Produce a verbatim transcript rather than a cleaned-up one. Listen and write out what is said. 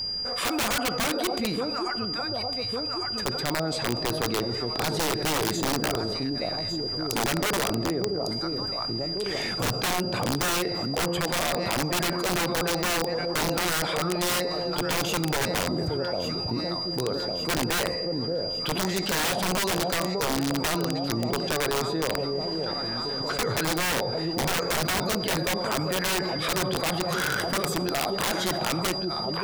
하면 아주 더 깊이 처참한 상태 속에 빠져되어 있습니다. 인간대로 안 돼요. 어떤 담배 고초가 담배를 끊어보려고 운동을 하루에 두 통씩 먹었답니다. 먹었어요. 그런데 두 통씩 계속 먹으니까 음담 중독자가 되었어요. 그래가지고 이걸 음담 끊기 위해서 담배를 하루 두 갑씩 먹었습니다. 다시 담배